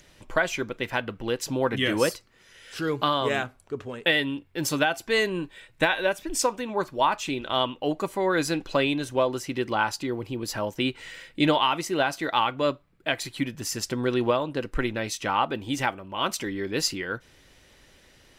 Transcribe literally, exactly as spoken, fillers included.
pressure, but they've had to blitz more to yes. do it. True. Um, yeah, good point. And and so that's been that that's been something worth watching. Um, Okafor isn't playing as well as he did last year when he was healthy. You know, obviously last year Agba executed the system really well and did a pretty nice job, and he's having a monster year this year.